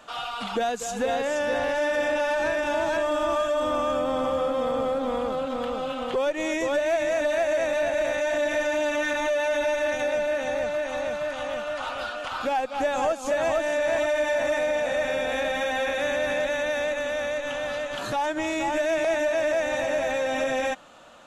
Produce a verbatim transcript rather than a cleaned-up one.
دست بریده قد حسین خمیده